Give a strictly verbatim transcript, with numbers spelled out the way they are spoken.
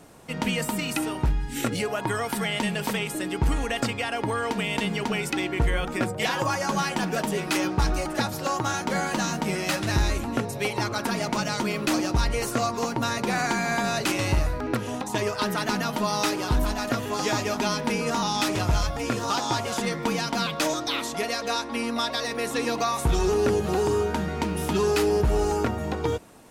Be a Cecil. You a girlfriend in the face, and you prove that you got a whirlwind in your waist, baby girl. Cause girl, why you wind up your thing? Them back it up slow, my girl, and kill me. Speed like a tire for the rim, cause your body so good, my girl, yeah. So you hotter than a fire, hotter than a fire. Yeah, you got me higher, got me higher. Hot body shape where you got, oh gosh. Yeah, you got me mad, let me see you go slow mo, slow mo.